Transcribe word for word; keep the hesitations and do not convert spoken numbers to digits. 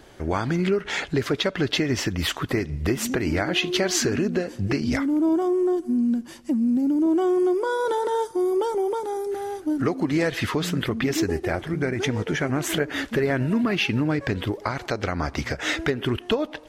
oamenilor le făcea plăcere să discute despre ea și chiar să râdă de ea. Locul ei ar fi fost într-o piesă de teatru, deoarece mătușa noastră trăia numai și numai pentru arta dramatică, pentru tot